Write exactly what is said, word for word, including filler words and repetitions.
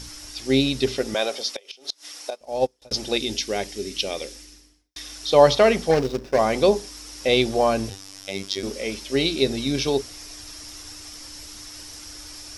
three different manifestations that all pleasantly interact with each other. So our starting point is a triangle, A one, A two, A three, in the usual